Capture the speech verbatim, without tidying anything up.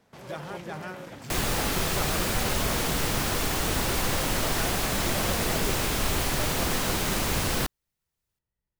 जहाँ जहाँ